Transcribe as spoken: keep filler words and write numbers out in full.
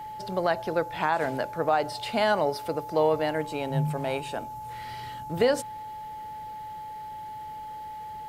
It's a molecular pattern that provides channels for the flow of energy and information. This